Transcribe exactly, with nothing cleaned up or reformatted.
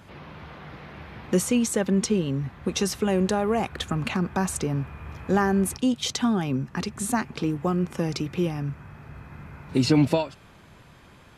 The C seventeen, which has flown direct from Camp Bastion, lands each time at exactly one thirty p m. It's unfortunate.